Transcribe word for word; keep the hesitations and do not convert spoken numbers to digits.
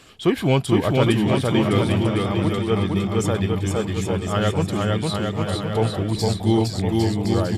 So if you want to actually you want to leave your link, I'm going to drop the link inside the inside the show, and you're going to you're going to bump which is go go right.